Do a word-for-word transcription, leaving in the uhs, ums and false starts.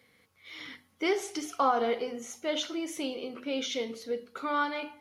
This disorder is especially seen in patients with chronic